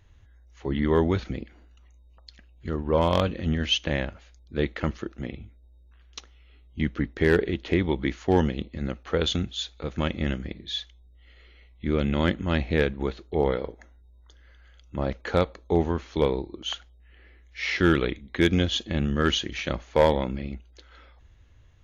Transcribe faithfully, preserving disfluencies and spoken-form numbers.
For you are with me. Your rod and your staff, they comfort me. You prepare a table before me in the presence of my enemies. You anoint my head with oil. My cup overflows. Surely goodness and mercy shall follow me